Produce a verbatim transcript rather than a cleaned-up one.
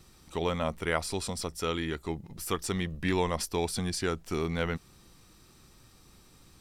kolena, triasol som sa celý, ako srdce mi bilo na stoosemdesiat, neviem.